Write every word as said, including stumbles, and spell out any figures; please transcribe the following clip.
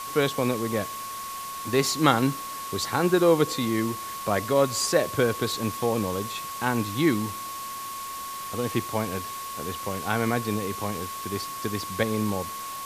First one that we get. This man was handed over to you by God's set purpose and foreknowledge, and you, I don't know if he pointed at this point, I'm imagining that he pointed to this, to this Bane mob,